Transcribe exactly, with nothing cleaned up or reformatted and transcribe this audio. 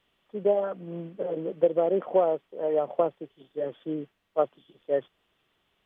دا دەربارەی خواست یان خواستێکی سیاسی خواستێکی سیاسی